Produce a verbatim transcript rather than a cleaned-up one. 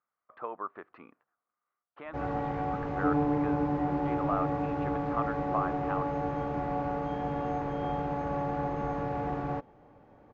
October fifteenth. Kansas was used for comparison because the state allowed each of its one hundred five counties